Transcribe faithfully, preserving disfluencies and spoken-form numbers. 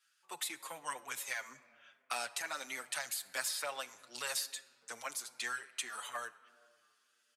Books you co-wrote with him, uh, ten on the New York Times best-selling list, the ones that's dear to your heart.